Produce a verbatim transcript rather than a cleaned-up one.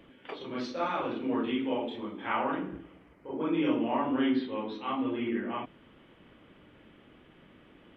So my style is more default to empowering, but when the alarm rings, folks, I'm the leader. I'm